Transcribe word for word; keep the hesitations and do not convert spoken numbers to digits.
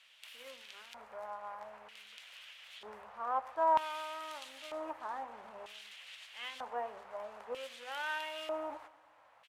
We hopped on behind him, and away they did ride.